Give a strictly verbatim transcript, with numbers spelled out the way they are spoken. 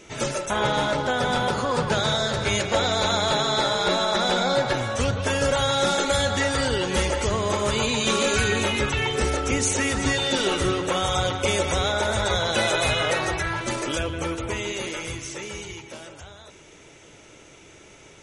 आता खुदा के बाद उतरा न दिल में कोई, इस दिल रुबा के बाद लब पे सी का नाम।